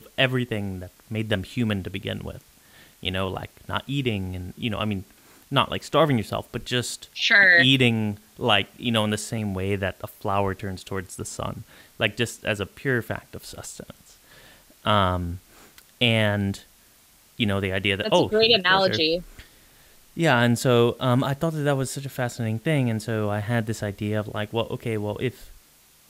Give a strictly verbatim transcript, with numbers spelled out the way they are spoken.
everything that made them human to begin with. You know, like not eating and, you know, I mean, not like starving yourself, but just sure. eating like, you know, in the same way that a flower turns towards the sun, like just as a pure fact of sustenance. Um, and, you know, the idea that, That's oh, a great analogy. Yeah. And so um, I thought that that was such a fascinating thing. And so I had this idea of like, well, okay, well, if,